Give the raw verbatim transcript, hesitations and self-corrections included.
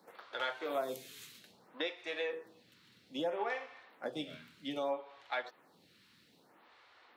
And I feel like Nick did it the other way. I think, you know, I've